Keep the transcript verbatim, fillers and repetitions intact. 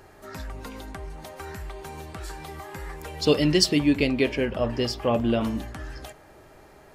So in this way you can get rid of this problem